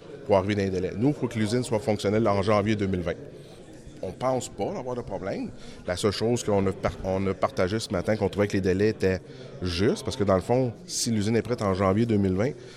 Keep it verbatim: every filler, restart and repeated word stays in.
pour arriver dans les délais. Nous, il faut que l'usine soit fonctionnelle en janvier deux mille vingt. On ne pense pas avoir de problème. La seule chose qu'on a, par- on a partagé ce matin, qu'on trouvait que les délais étaient justes, parce que dans le fond, si l'usine est prête en janvier deux mille vingt,